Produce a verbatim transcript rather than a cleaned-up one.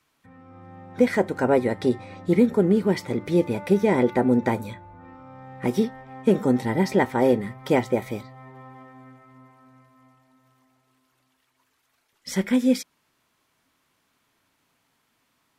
Deja tu caballo aquí y ven conmigo hasta el pie de aquella alta montaña. Allí encontrarás la faena que has de hacer. Sacalles